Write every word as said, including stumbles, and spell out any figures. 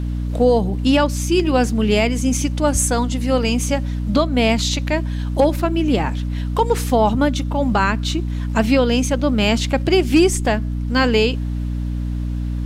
socorro e auxílio às mulheres em situação de violência doméstica ou familiar, como forma de combate à violência doméstica prevista na Lei